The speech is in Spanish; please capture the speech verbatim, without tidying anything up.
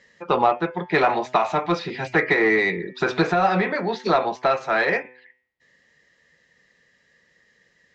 tomate porque la mostaza, pues fíjate que pues, es pesada. A mí me gusta la mostaza, ¿eh?